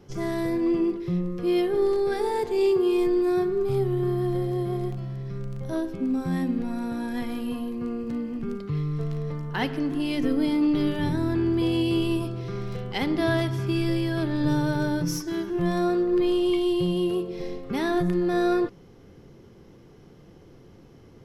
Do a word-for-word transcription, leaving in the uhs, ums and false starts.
Then pirouetting in the mirror of my mind, I can hear the wind around me, and I feel your love surround me. Now the mountain